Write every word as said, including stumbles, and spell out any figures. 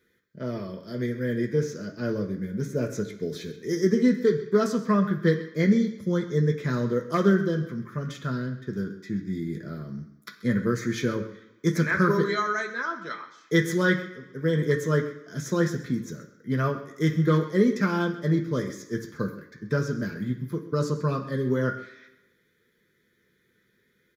Oh, I mean, Randy, this, I love you, man. This, that's such bullshit. I think it fit, Brussels prom could fit any point in the calendar other than from crunch time to the, to the um, anniversary show. It's and a that's perfect, where we are right now, Josh. It's like, Randy, it's like a slice of pizza. You know, it can go anytime, any place. It's perfect. It doesn't matter. You can put Brussels prom anywhere.